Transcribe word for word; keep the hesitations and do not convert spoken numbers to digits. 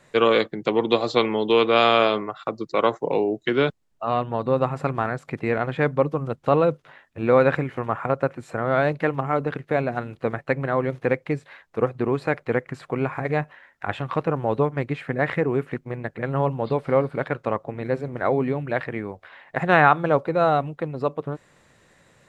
ايه رأيك انت برضو حصل الموضوع ده مع حد تعرفه او كده؟ اه الموضوع ده حصل مع ناس كتير. انا شايف برضو ان الطالب اللي هو داخل في المرحله بتاعه الثانويه، ايا كان المرحله اللي داخل فيها، لان انت محتاج من اول يوم تركز، تروح دروسك، تركز في كل حاجه، عشان خاطر الموضوع ما يجيش في الاخر ويفلت منك، لان هو الموضوع في الاول وفي الاخر تراكمي، لازم من اول يوم لاخر يوم. احنا يا عم لو كده ممكن نظبط